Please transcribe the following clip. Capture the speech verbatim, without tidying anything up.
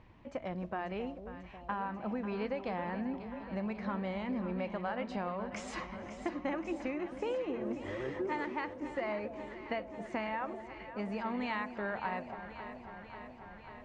to anybody. Um, and we read it again, and then we come in and we make a lot of jokes, and then we do the scenes. And I have to say that Sam is the only actor I've